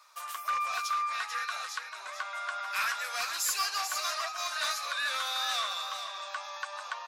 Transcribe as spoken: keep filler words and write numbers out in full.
Anyị were isi onye ọbụla n'ọgbọ bịa sori ya.